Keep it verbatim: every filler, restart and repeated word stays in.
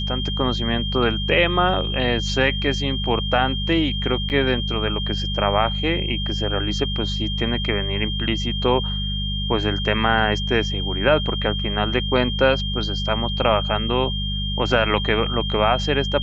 bastante conocimiento del tema, eh, sé que es importante y creo que dentro de lo que se trabaje y que se realice, pues sí tiene que venir implícito pues el tema este de seguridad, porque al final de cuentas pues estamos trabajando, o sea, lo que lo que va a hacer esta